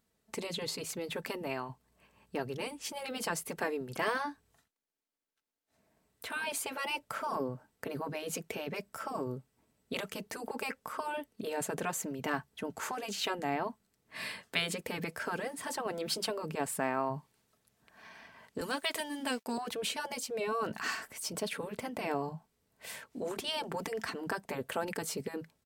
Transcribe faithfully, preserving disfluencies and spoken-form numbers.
들려줄 수 있으면 좋겠네요. 여기는 신혜림의 저스트팝입니다. 트로이 시반의 Cool, 그리고 베이직 테이프의 Cool, 이렇게 두 곡의 Cool 이어서 들었습니다. 좀 쿨해지셨나요? 베이직 테이프의 Cool은 서정원님 신청곡이었어요. 음악을 듣는다고 좀 시원해지면 아, 진짜 좋을 텐데요. 우리의 모든 감각들, 그러니까 지금